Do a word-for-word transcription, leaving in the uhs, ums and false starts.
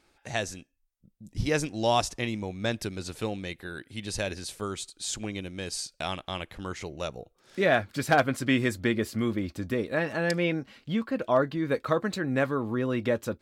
hasn't he hasn't lost any momentum as a filmmaker. He just had his first swing and a miss on on a commercial level. Yeah, just happens to be his biggest movie to date. And, and I mean, you could argue that Carpenter never really gets a